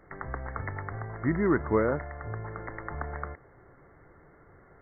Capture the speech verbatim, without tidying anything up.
Did you request?